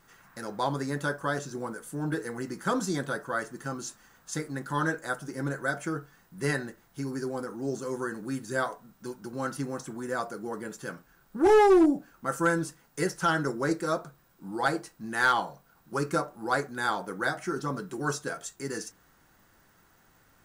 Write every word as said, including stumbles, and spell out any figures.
And Obama, the Antichrist, is the one that formed it. And when he becomes the Antichrist, becomes Satan incarnate after the imminent rapture, then he will be the one that rules over and weeds out the, the ones he wants to weed out that go against him. Woo! My friends, it's time to wake up right now. Wake up right now. The rapture is on the doorsteps. It is